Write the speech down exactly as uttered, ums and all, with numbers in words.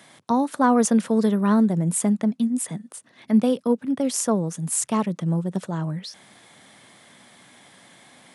All flowers unfolded around them and sent them incense, and they opened their souls and scattered them over the flowers.